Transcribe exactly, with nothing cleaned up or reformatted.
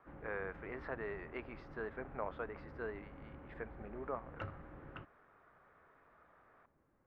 Øh, for ellers har det ikke eksisteret i femten år, så har det eksisteret i, i femten minutter. Eller